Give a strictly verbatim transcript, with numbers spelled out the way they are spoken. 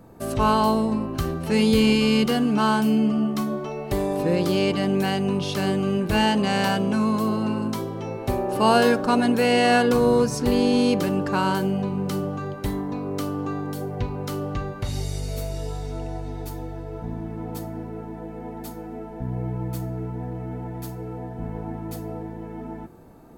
Frau für jeden Mann, für jeden Menschen, wenn er nur vollkommen wehrlos lieben kann.